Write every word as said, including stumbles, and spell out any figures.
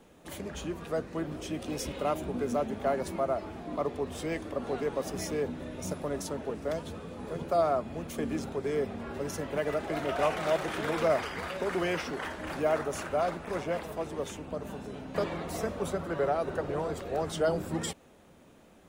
Definitivo que vai permitir aqui esse tráfego pesado de cargas para, para o Porto Seco, para poder abastecer essa conexão importante. Então a gente está muito feliz de poder fazer essa entrega da perimetral, com uma obra que muda todo o eixo viário da cidade e projeta Foz do Iguaçu para o futuro. Está cem por cento liberado, caminhões, pontes, já é um fluxo.